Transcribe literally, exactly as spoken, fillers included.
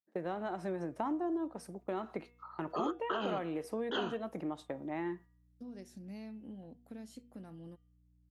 でだんだん、すみません、だんだんなんかすごくなってき、あのコンテンポラリーでそういう感じになってきましたよね。そうですね。もうクラシックなもの